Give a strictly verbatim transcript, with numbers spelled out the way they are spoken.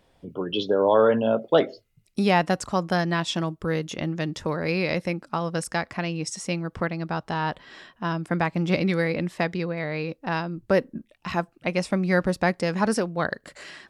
bridges there are in uh, place. Yeah, that's called the National Bridge Inventory. I think all of us got kind of used to seeing reporting about that um, from back in January and February. Um, but have, I guess from your perspective, how does it work?